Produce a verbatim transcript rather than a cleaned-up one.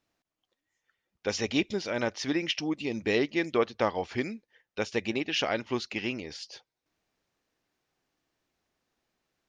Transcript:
Das Ergebnis einer Zwillingsstudie in Belgien deutet darauf hin, dass der genetische Einfluss gering ist.